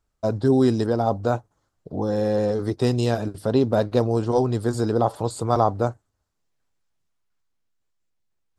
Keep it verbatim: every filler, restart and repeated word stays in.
دوي اللي بيلعب ده، وفيتينيا الفريق بقى جامد، وجواو نيفيز اللي بيلعب في نص الملعب ده.